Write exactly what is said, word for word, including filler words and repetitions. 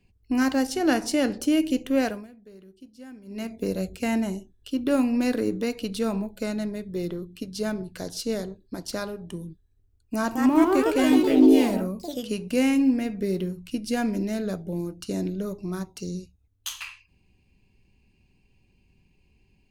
Ngat acel acel tye ki twero me bedo ki jamine pire kene ki dong me ribe ki jo mukene me bedo ki jami kacel macalo dul. Ngat mo keken pe myero ki geng me bedo ki jamine labongo tyen lok matir.